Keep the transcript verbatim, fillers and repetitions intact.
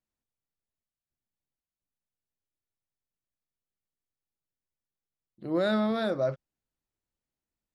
Ouais, ouais, ouais. Bah,